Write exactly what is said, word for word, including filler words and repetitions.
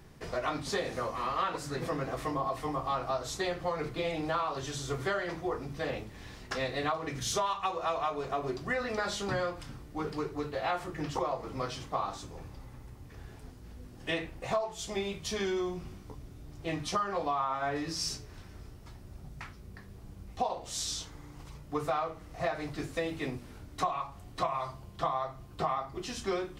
But I'm saying, no, honestly, from a, from a, from a, a standpoint of gaining knowledge, this is a very important thing. And, and I would exhaust, I, I, I would, I would really mess around with, with, with the African twelve as much as possible. It helps me to internalize pulse without having to think and talk, talk, talk, talk, which is good.